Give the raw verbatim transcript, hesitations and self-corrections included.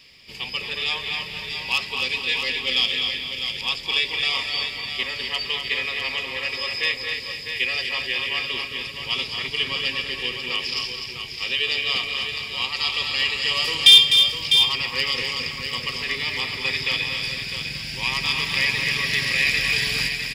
కంపల్సరీగా మాస్క్ ధరించే బయటకు వెళ్ళాలి. మాస్క్ లేకుండా కిరాణా షాప్లో కిరాణా సామాన్లు కొనడానికి వస్తే కిరాణా షాప్ యజమానులు వాళ్ళకు సరుకులు ఇవ్వాలని చెప్పి కోరుతున్నాం. అదేవిధంగా వాహనాల్లో ప్రయాణించేవారు వాహన డ్రైవర్ కంపల్సరీగా మాస్క్ ధరించాలి. వాహనాల్లో ప్రయాణించేటువంటి ప్రయాణికులు